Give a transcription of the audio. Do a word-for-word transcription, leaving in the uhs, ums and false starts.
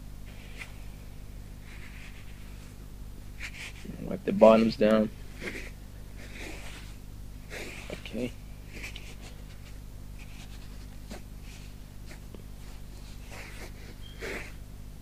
Wipe the bottoms down. Okay.